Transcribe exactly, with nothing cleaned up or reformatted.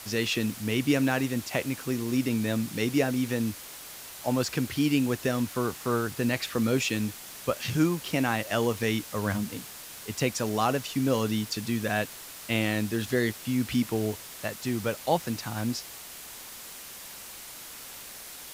organization. Maybe I'm not even technically leading them. Maybe I'm even almost competing with them for, for the next promotion, but who can I elevate around me? It takes a lot of humility to do that, and there's very few people that do, but oftentimes